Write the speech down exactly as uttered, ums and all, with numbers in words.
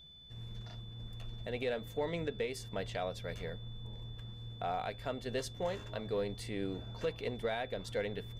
And again, I'm forming the base of my chalice right here. Uh, I come to this point, I'm going to click and drag. I'm starting to